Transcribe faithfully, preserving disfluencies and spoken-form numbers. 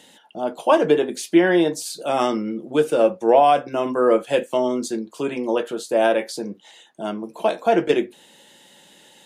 uh, quite a bit of experience um, with a broad number of headphones, including electrostatics, and um, quite quite a bit of